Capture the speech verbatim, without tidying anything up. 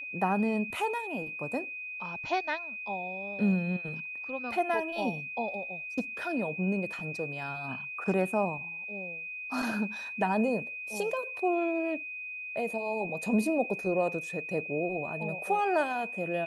나는 페낭에 있거든? 아, 페낭? 어, 음, 음. 그러면 거, 어, 어, 페낭이 어, 어. 직항이 없는 게 단점이야. 그래서 아, 어, 나는 어, 싱가포르에서 뭐 점심 먹고 들어와도 되- 되고 어, 아니면 어. 쿠알라델라